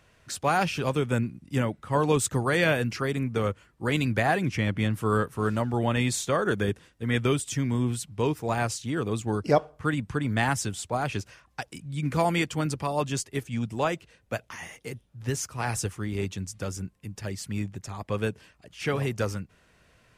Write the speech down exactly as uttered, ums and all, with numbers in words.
splash other than, you know, Carlos Correa and trading the reigning batting champion for for a number one A's starter. They they made those two moves both last year. Those were yep. pretty pretty massive splashes. I, you can call me a Twins apologist if you'd like, but I, it, this class of free agents doesn't entice me to the top of it. Shohei doesn't